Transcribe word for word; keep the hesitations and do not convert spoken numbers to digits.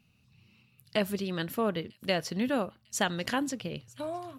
er fordi man får det der til nytår sammen med kransekage. Oh.